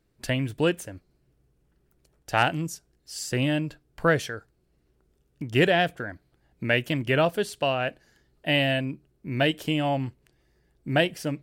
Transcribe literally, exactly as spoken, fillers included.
Teams blitz him. Titans send pressure. Get after him. Make him get off his spot and make him make some